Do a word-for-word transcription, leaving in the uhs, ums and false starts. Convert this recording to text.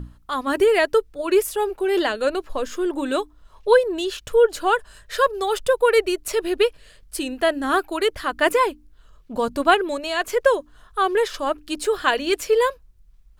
আমাদের এত পরিশ্রম করে লাগানো ফসলগুলো ওই নিষ্ঠুর ঝড় সব নষ্ট করে দিচ্ছে ভেবে চিন্তা না করে থাকা যায়? গতবার মনে আছে তো আমরা সবকিছু হারিয়েছিলাম?